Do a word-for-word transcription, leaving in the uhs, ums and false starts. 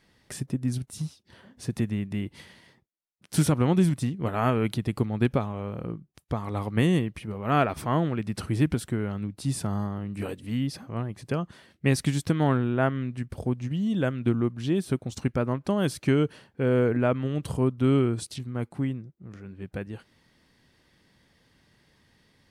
C'était des outils, c'était des, des... tout simplement des outils, voilà, euh, qui étaient commandés par, euh, par l'armée, et puis bah, voilà, à la fin, on les détruisait parce qu'un outil, ça a une durée de vie, ça, voilà, et cetera. Mais est-ce que justement l'âme du produit, l'âme de l'objet se construit pas dans le temps ? Est-ce que euh, la montre de Steve McQueen, je ne vais pas dire